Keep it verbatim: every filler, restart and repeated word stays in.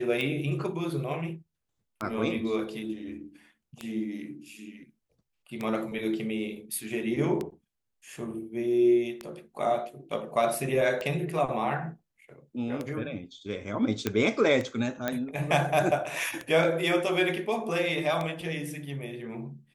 aí, Incubus, o nome. Ah, Meu amigo conheço. aqui de, de, de- que mora comigo aqui me sugeriu. Deixa eu ver. Top quatro. Top quatro seria Kendrick Lamar. Já, já Hum, viu? diferente. É, realmente, é bem eclético, né? Tá indo... E eu, e eu tô vendo aqui por play, realmente é isso aqui mesmo.